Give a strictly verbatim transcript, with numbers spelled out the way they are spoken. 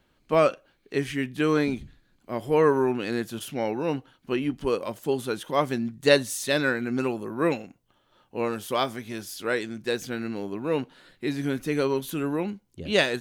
But if you're doing a horror room and it's a small room, but you put a full-size coffin dead center in the middle of the room, or an esophagus right in the dead center in the middle of the room, is it going to take up most of the room? Yes. Yeah,